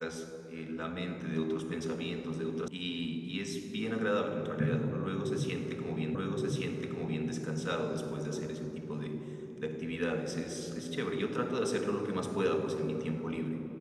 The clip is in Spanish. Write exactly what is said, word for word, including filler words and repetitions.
eh, la mente, de otros pensamientos, de otras y, y es bien agradable en realidad. Uno luego se siente como bien, luego se siente como bien descansado después de hacer ese tipo de, de actividades. Es, es chévere. Yo trato de hacerlo lo que más pueda pues en mi tiempo libre.